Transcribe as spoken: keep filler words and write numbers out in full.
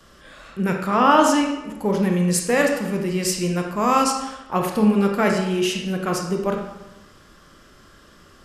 Накази, кожне міністерство видає свій наказ, а в тому наказі є ще наказ департаменту.